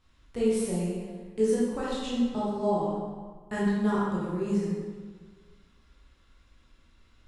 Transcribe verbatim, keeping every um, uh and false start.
they say, is a question of law and not of reason.